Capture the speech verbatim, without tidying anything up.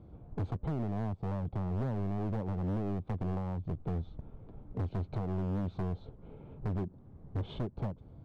it's a pain in the ass a lot of times. Yeah, you know, we got like a million fucking laws that this, it's just totally useless. We get the shit tax